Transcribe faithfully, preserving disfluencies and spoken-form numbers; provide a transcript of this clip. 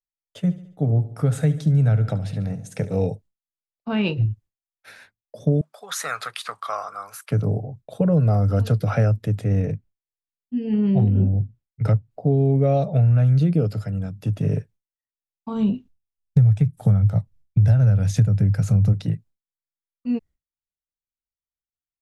結構僕は最近になるかもしれないんですけど、はい。うん、高校生の時とかなんですけど、コロナがちょっと流行ってて、うん。あの、学校がオンライン授業とかになってて、はい。でも結構なんか、ダラダラしてたというか、その時。うん。